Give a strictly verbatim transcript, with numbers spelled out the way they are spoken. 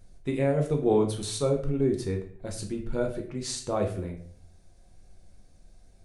The air of the wards was so polluted as to be perfectly stifling.